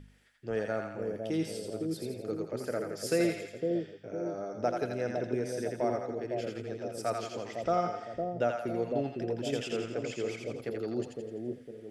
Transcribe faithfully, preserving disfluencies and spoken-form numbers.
Noi eram ok să supraviețuim, că găpăst eram safe, dacă ne trebuie să repar acoperișul, vine de sat și mă ajuta, dacă eu nu, te mă ducem și ajutăm și eu și mă chem găluși.